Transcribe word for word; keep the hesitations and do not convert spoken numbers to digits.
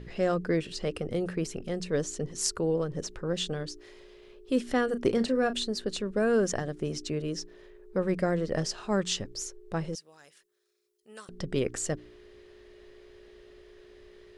Hale grew to take an increasing interest in his school and his parishioners, he found that the interruptions which arose out of these duties were regarded as hardships by his wife, not to be accepted.